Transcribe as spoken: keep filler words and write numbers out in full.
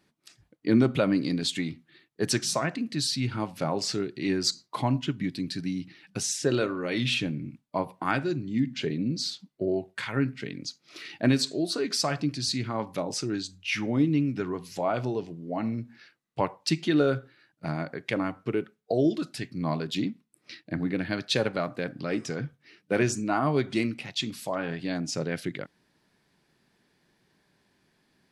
In the plumbing industry, it's exciting to see how Valser is contributing to the acceleration of either new trends or current trends. And it's also exciting to see how Valser is joining the revival of one particular, uh, can I put it, older technology, and we're going to have a chat about that later, that is now again catching fire here in South Africa.